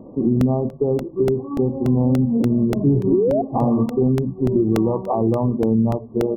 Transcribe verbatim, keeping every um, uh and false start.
The United States settlements in Mississippi and tend to develop along the Northwest